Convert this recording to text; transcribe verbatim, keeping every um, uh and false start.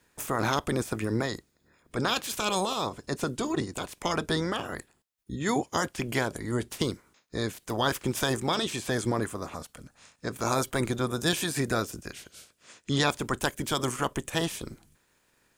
for the happiness of your mate. But not just out of love. It's a duty. That's part of being married. You are together. You're a team. If the wife can save money, she saves money for the husband. If the husband can do the dishes, he does the dishes. You have to protect each other's reputation.